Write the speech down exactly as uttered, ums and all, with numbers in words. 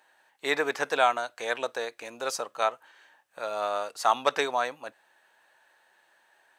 ഏത് വിധത്തിലാണ് കേരളത്തെ കേന്ദ്ര സർക്കാർ സാമ്പത്തികമായും